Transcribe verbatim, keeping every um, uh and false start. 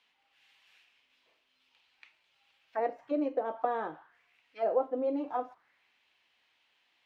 Fair skin itu apa? Ya, what's the meaning of